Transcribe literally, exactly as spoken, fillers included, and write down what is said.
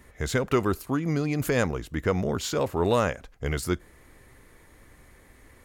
has helped over three million families become more self-reliant and is the